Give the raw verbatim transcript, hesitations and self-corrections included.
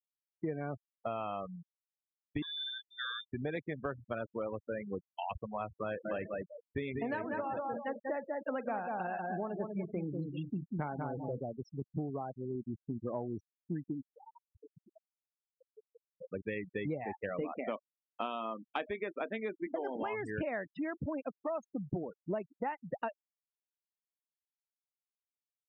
You know, um, the Dominican versus Venezuela thing was awesome last night. Like, like seeing and that was awesome. That's, that's, that's like a, uh, one of the few things each time I said that this is a cool rivalry. These teams are always freaking like they they, yeah, they care a they lot. Care. So um, I think it's I think as we go along here, players care. To your point, across the board, like that. Uh,